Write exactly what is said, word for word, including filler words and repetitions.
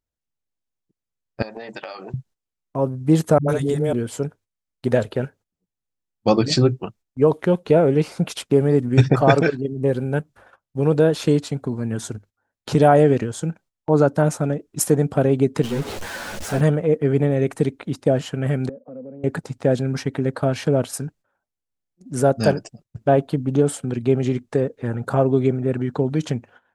E, nedir abi? Abi bir tane gemi arıyorsun giderken. Balıkçılık mı? Yok yok ya öyle küçük gemi değil. Büyük kargo gemilerinden. Bunu da şey için kullanıyorsun. Kiraya veriyorsun. O zaten sana istediğin parayı getirecek. Sen hem e- evinin elektrik ihtiyaçlarını hem de arabanın yakıt ihtiyacını bu şekilde karşılarsın. Zaten Evet. belki biliyorsundur gemicilikte yani kargo gemileri büyük olduğu için